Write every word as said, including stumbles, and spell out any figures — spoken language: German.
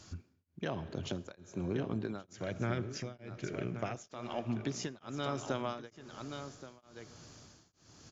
Ja, dann stand es eins null ja. Und in der zweiten Halbzeit äh, war es dann auch ein bisschen anders. Da war der, anders, da war der